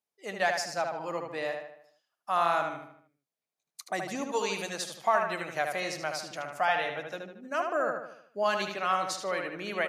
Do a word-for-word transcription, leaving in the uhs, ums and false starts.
index is up a little bit. Um, I do believe, and this was part of Different Cafe's message on Friday, but the number one economic story to me right